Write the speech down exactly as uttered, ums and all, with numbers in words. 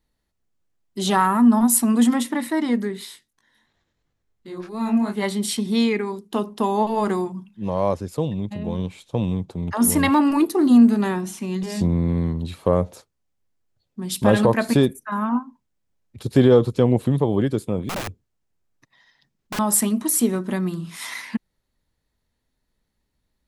Já, nossa, um dos meus preferidos. Eu amo A Viagem de Chihiro, Totoro. Nossa, eles são muito bons. São muito, É um muito cinema bons. muito lindo, né? Assim, ele é... Sim, de fato. Mas Mas parando qual pra que você. pensar, Tu teria, tu tem algum filme favorito assim na vida? nossa, é impossível pra mim.